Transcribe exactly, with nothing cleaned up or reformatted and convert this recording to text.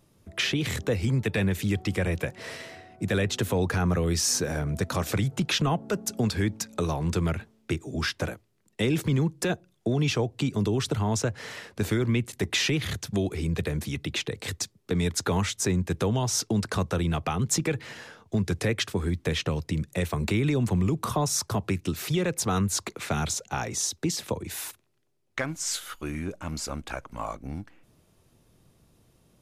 Geschichten hinter diesen Viertigen reden. In der letzten Folge haben wir uns ähm, den Karfreitag geschnappt und heute landen wir bei Ostern. Elf Minuten ohne Schocke und Osterhasen, dafür mit der Geschichte, die hinter dem Viertag steckt. Bei mir zu Gast sind der Thomas und Katharina Benziger und der Text von heute steht im Evangelium vom Lukas, Kapitel vierundzwanzig, Vers eins bis fünf. Ganz früh am Sonntagmorgen